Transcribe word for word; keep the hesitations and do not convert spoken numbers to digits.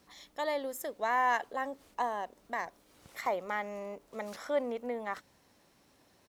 ก็เลยรู้สึกว่าร่างเอ่อแบบไขมันมันขึ้นนิดนึงอะ